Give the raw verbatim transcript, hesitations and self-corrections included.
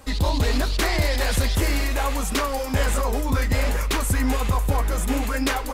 People in the pen. As a kid, I was known as a hooligan. Pussy motherfuckers moving that way.